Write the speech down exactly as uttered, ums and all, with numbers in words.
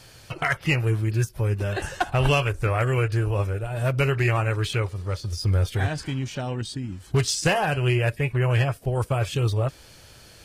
I can't believe we just played that. I love it, though. I really do love it. I, I better be on every show for the rest of the semester. Ask and you shall receive. Which, sadly, I think we only have four or five shows left.